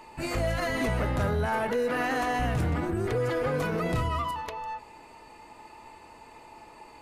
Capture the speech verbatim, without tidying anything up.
இப்ப தள்ளாடுற